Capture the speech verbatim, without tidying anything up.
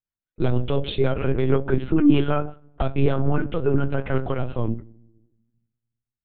La autopsia reveló que Zúñiga había muerto de un ataque al corazón.